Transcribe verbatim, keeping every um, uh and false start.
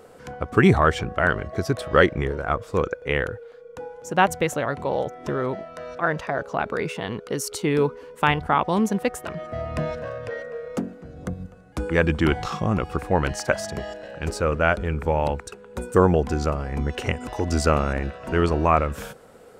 a pretty harsh environment because it's right near the outflow of the air. So that's basically our goal through our entire collaboration, is to find problems and fix them. We had to do a ton of performance testing. And so that involved thermal design, mechanical design. There was a lot of